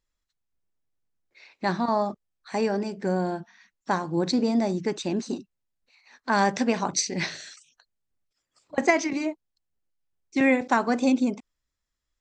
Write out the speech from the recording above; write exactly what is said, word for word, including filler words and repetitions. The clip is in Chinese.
然后还有那个法国这边的一个甜品啊，特别好吃。我在这边就是法国甜品。